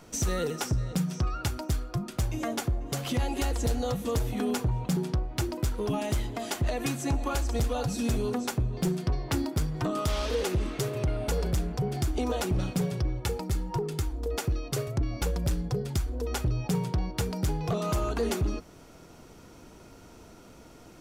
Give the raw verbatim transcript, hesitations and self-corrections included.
Says, yeah, can't get enough of you. Why? Everything points me back to you. Oh, yeah. Ima, ima. Oh, yeah.